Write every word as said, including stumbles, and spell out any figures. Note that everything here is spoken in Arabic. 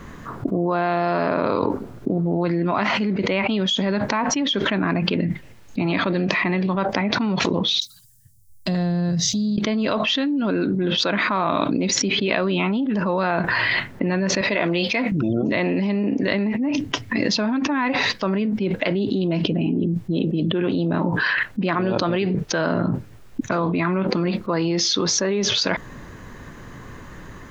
و... والمؤهل بتاعي والشهادة بتاعتي وشكرا على كده، يعني اخد امتحان اللغة بتاعتهم وخلاص. آه في تاني اوبشن واللي بصراحة نفسي فيه قوي، يعني اللي هو ان انا اسافر امريكا، لان هن... لان هناك شبه ما انت عارف التمريض بيبقى ليه قيمة كده، يعني بيدوله قيمة وبيعملوا تمريض او بيعملوا التمريض كويس، والسالاريز بصراحة